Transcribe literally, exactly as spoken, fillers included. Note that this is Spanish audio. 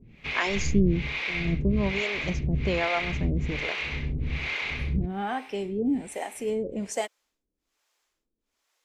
Ay, sí, me pongo bien estratega, vamos a decirlo. Ah, qué bien. O sea, sí, eh, o sea,